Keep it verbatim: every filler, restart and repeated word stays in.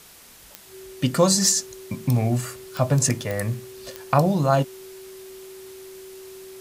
Because this move happens again, I would like